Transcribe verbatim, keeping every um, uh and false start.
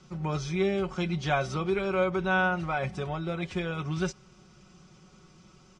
بازی خیلی جذابی رو ارائه بدن و احتمال داره که روز